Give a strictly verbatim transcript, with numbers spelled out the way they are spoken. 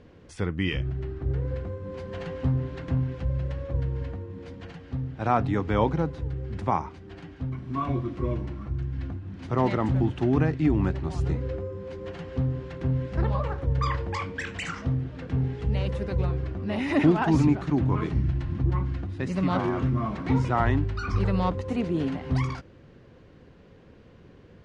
Srbije. Radio Beograd dva. Malo da probamo. Program kulture i umetnosti. Neću da gledam. Ne, kulturni krugovi. Festival, dizajn. Idemo opet tribine.